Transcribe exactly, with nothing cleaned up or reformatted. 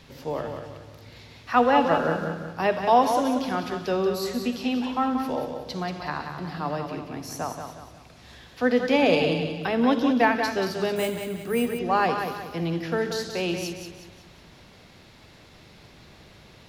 before. However, I have also encountered those who became harmful to my path and how I viewed myself. For today, I am looking back to those women who breathed life and encouraged space